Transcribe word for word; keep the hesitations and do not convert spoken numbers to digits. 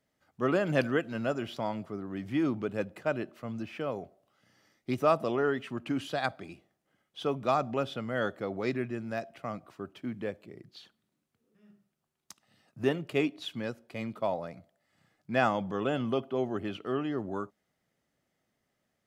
Berlin had written another song for the review, but had cut it from the show. He thought the lyrics were too sappy, so God Bless America waited in that trunk for two decades. Then Kate Smith came calling. Now Berlin looked over his earlier work